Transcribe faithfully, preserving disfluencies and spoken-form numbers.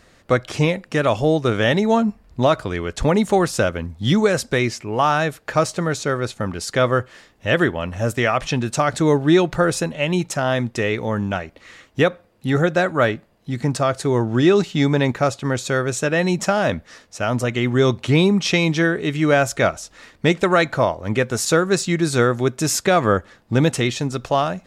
but can't get a hold of anyone? Luckily, with twenty-four seven U S-based live customer service from Discover, everyone has the option to talk to a real person anytime, day or night. Yep, you heard that right. You can talk to a real human in customer service at any time. Sounds like a real game changer if you ask us. Make the right call and get the service you deserve with Discover. Limitations apply.